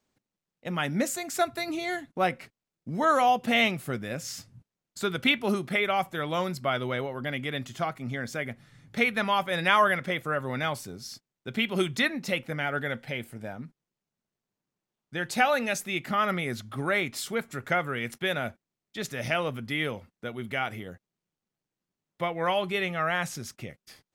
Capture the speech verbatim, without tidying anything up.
am I missing something here? Like, we're all paying for this. So the people who paid off their loans, by the way, what we're going to get into talking here in a second, paid them off, and now we're going to pay for everyone else's. The people who didn't take them out are going to pay for them. They're telling us the economy is great, swift recovery. It's been a just a hell of a deal that we've got here. But we're all getting our asses kicked.